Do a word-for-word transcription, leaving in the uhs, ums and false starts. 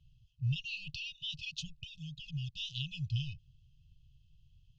મને એટીએમમાંથી છુટ્ટો રોકડ મળતા આનંદ થયો.